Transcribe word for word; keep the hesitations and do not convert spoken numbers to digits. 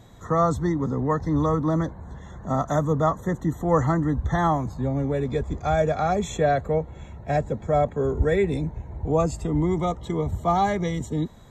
Crosby with a working load limit uh, of about fifty-four hundred pounds. The only way to get the eye-to-eye shackle at the proper rating was to move up to a five eighths inch